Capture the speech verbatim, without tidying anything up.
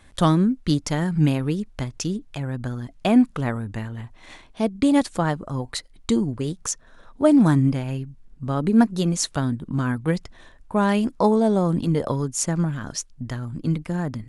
Tom, Peter, Mary, Patty, Arabella and Clarabella had been at Five Oaks two weeks when one day Bobby McGinnis found Margaret crying all alone in the old summer house down in the garden.